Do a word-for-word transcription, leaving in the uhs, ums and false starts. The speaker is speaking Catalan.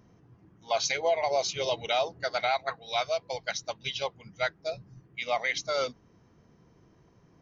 La seua relació laboral quedarà regulada pel que establix el contracte i la resta de documentació.